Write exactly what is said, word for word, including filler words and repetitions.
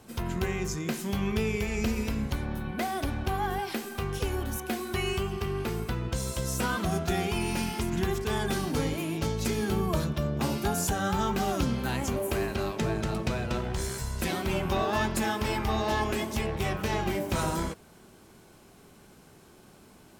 Crazy for me. Met a boy, cute as can be. Summer days drifting away to all the summer nights. Oh, weather, weather, weather. Tell me more, tell me more. Did you get very far?